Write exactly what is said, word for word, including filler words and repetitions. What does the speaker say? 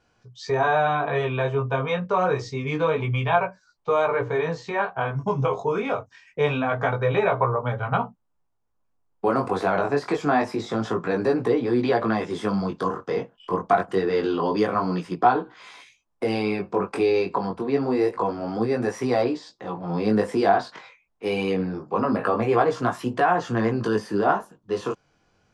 Se ha, el ayuntamiento ha decidido eliminar toda referencia al mundo judío, en la cartelera por lo menos, ¿no? Bueno, pues la verdad es que es una decisión sorprendente. Yo diría que una decisión muy torpe por parte del gobierno municipal, eh, porque como tú bien muy, como muy bien decíais, o como muy bien decías, eh, bueno, el mercado medieval es una cita, es un evento de ciudad, de esos